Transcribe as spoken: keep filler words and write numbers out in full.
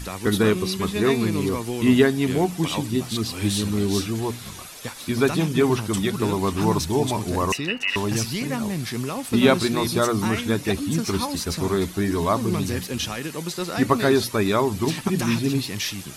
когда я посмотрел на нее, и я не мог усидеть на спине моего животного. И затем девушка въехала во двор дома, у ворот которого я стоял. И я принялся размышлять о хитрости, которая привела бы меня. И пока я стоял, вдруг приблизились